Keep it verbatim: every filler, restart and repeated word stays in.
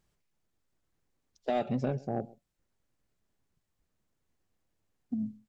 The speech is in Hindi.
सात है सर, सात। हम्म।